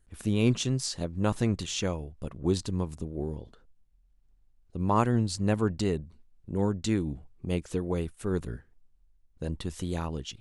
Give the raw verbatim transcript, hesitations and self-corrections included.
If the ancients have nothing to show but wisdom of the world, the moderns never did nor do make their way further than to theology.